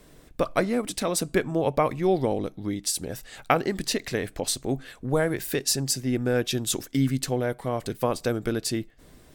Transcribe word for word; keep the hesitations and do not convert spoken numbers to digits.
But are you able to tell us a bit more about your role at Reed Smith, and in particular, if possible, where it fits into the emerging sort of eVTOL aircraft, advanced air mobility?